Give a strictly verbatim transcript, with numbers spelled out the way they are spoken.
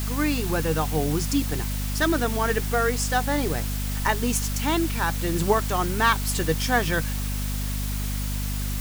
agree whether the hole was deep enough. Some of them wanted to bury stuff anyway. At least ten captains worked on maps to the treasure